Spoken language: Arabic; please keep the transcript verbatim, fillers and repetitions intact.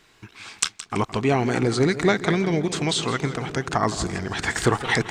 على الطبيعة وما إلى ذلك. لا، الكلام ده موجود في مصر، ولكن أنت محتاج تعزل، يعني محتاج تروح حتة